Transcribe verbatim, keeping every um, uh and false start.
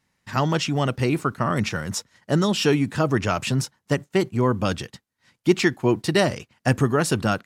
how much you want to pay for car insurance, and they'll show you coverage options that fit your budget. Get your quote today at Progressive dot